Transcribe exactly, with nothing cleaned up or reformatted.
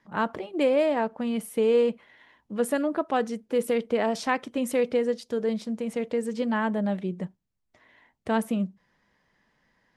a aprender, a conhecer. Você nunca pode ter certeza, achar que tem certeza de tudo, a gente não tem certeza de nada na vida. Então, assim,